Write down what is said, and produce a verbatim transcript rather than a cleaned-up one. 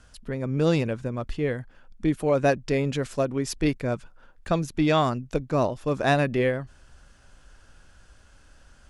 Let's bring a million of them up here, before that danger flood we speak of comes beyond the Gulf of Anadyr.